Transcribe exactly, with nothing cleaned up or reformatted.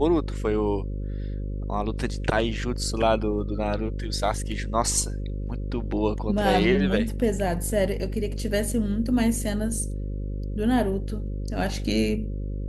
Boruto. Foi o, uma luta de taijutsu lá do, do Naruto e o Sasuke. Nossa, muito boa contra Mano, ele, velho. Muito pesado, sério. Eu queria que tivesse muito mais cenas do Naruto. Eu acho que